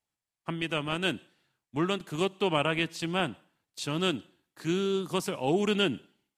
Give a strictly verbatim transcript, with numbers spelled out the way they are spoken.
합니다만은 물론 그것도 말하겠지만 저는 그것을 어우르는